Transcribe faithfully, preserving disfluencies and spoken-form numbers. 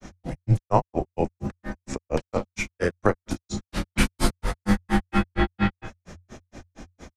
example of such a practice.